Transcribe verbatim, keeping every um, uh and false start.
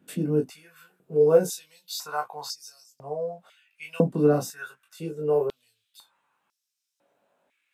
afirmativo, o lançamento será considerado bom e não poderá ser repetido novamente.